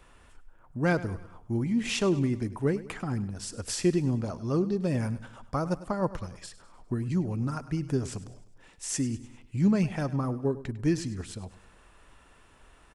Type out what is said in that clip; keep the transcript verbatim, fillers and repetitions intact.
Rather, will you show me the great kindness of sitting on that low divan by the fireplace, where you will not be visible? See, you may have my work to busy yourself